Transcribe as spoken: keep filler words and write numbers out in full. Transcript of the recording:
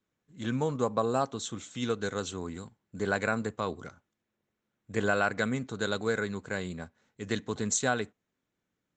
Il mondo ha ballato sul filo del rasoio della grande paura, dell'allargamento della guerra in Ucraina e del potenziale